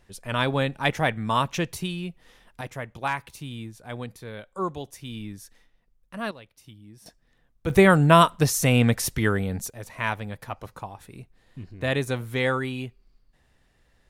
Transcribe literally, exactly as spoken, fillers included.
And I went, I tried matcha tea. I tried black teas. I went to herbal teas. And I like teas. But they are not the same experience as having a cup of coffee. Mm-hmm. That is a very